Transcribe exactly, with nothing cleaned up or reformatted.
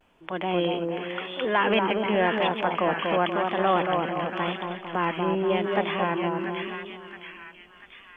บ่ได้ละเว้นจักเทื่อก็ประกอบตัวมาตลอดไปบาดนี้สถาน